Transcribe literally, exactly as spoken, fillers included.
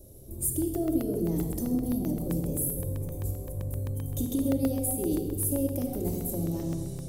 透き通るような透明な声です。聞き取りやすい正確な発音は